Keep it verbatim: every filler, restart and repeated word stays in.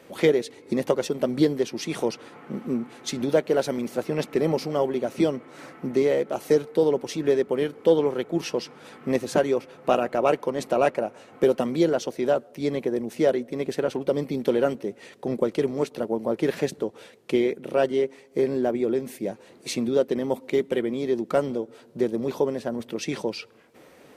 mujeres y en esta ocasión también de sus hijos. Sin duda que las administraciones tenemos una obligación de hacer todo lo posible, de poner todos los recursos necesarios para acabar con esta lacra, pero también la sociedad tiene que denunciar y tiene que ser absolutamente intolerante con cualquier muestra, con cualquier gesto que raye en la violencia, y sin duda tenemos que prevenir educando desde muy jóvenes a nuestros hijos